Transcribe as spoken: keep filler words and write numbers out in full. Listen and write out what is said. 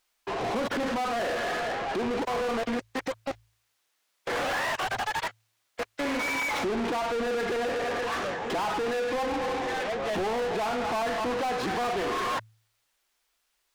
खुशकिस्मत है तुमको अगर नहीं तुम क्या पहने बेटे, क्या पहने तुम? वो जान पाल्टू का झिपा पे